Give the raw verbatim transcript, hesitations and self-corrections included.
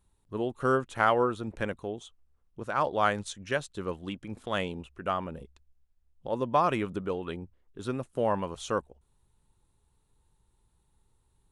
Little curved towers and pinnacles, with outlines suggestive of leaping flames, predominate, while the body of the building is in the form of a circle.